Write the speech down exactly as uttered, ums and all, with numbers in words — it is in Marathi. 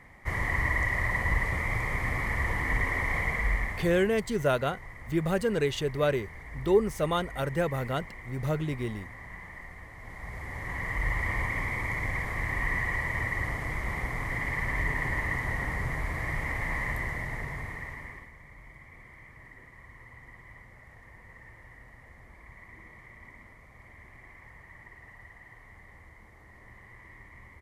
खेळण्याची जागा विभाजन रेषेद्वारे दोन समान अर्ध्या भागांत विभागली गेली.